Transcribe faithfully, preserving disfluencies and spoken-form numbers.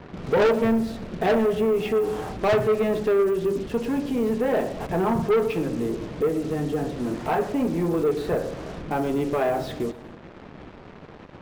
Balkans, energy issues, fight against terrorism. So Turkey is there. And unfortunately, ladies and gentlemen, I think you would accept, I mean, if I ask you,